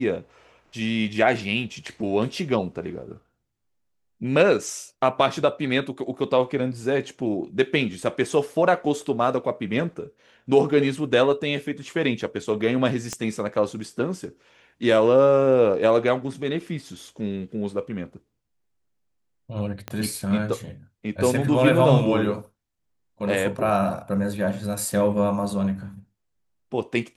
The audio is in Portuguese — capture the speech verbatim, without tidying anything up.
de, de agente, tipo, antigão, tá ligado? Mas, a parte da pimenta, o que o que eu tava querendo dizer é, tipo, depende. Se a pessoa for acostumada com a pimenta, no organismo dela tem efeito diferente. A pessoa ganha uma resistência naquela substância e ela, ela ganha alguns benefícios com, com o uso da pimenta. Olha que En- Então, interessante. É então não sempre bom duvido levar um não do... molho quando eu É, for pô. para para minhas viagens na selva amazônica. Pô, tem que